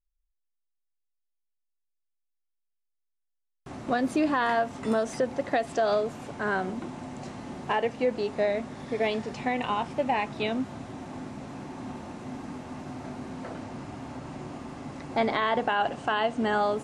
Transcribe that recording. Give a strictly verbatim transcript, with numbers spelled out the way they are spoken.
Once you have most of the crystals um, out of your beaker, you're going to turn off the vacuum and add about five mils